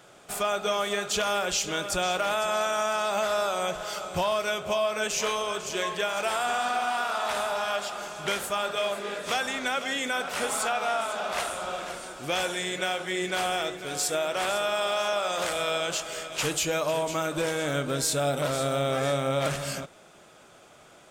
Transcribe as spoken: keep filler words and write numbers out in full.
فدای چشم ترش، پاره پاره شد جگرش، به فدا ولی نبیند پسرش، ولی نبیند پسرش، که چه آمده به سرش.